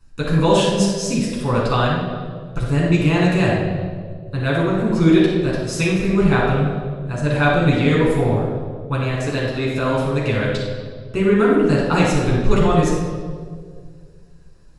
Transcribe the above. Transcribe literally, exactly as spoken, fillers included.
The convulsions ceased for a time, but then began again, and everyone concluded that the same thing would happen as had happened a year before, when he accidentally fell from the garret. They remembered that ice had been put on his...